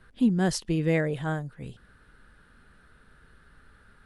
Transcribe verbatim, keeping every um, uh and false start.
He must be very hungry.